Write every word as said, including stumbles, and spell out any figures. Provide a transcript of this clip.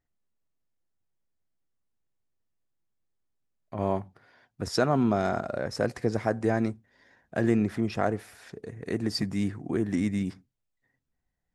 اه. بس انا لما سألت كذا حد يعني، قال لي ان في مش عارف ال سي دي و ال اي دي.